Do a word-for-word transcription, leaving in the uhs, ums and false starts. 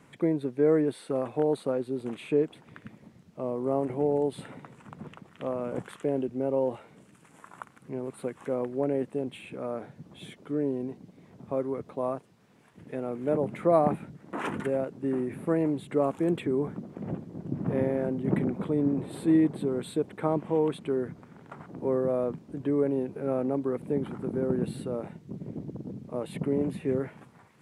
Screens of various uh, hole sizes and shapes, uh, round holes, uh, expanded metal, you know, looks like a one eighth inch uh, screen, hardwood cloth, and a metal trough that the frames drop into, and you can clean seeds or sift compost or or uh, do any uh, number of things with the various uh, uh, screens here.